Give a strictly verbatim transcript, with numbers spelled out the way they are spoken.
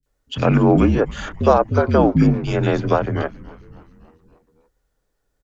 चालू हो गई है। तो आपका क्या ओपिनियन है इस बारे में?